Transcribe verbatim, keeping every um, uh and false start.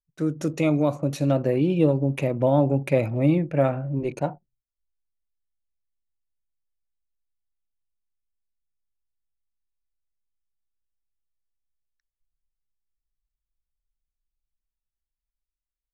Tu, tu tem algum ar-condicionado aí? Algum que é bom, algum que é ruim pra indicar?